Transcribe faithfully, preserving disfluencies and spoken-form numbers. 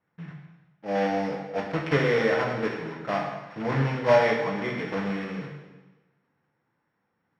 어, 어떻게 하는 게 좋을까? 부모님과의 관계 개선이